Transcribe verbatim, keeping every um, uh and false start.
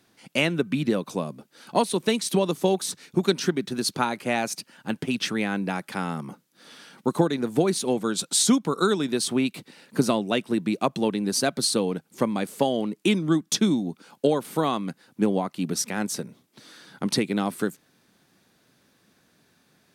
and the B-Dale Club. Also, thanks to all the folks who contribute to this podcast on patreon dot com. Recording the voiceovers super early this week because I'll likely be uploading this episode from my phone en route to or from Milwaukee, Wisconsin. I'm taking off for